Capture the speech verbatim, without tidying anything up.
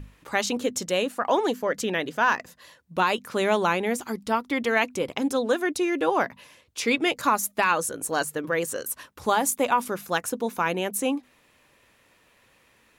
Impression kit today for only fourteen ninety-five. Byte clear aligners are doctor-directed and delivered to your door. Treatment costs thousands less than braces. Plus, they offer flexible financing.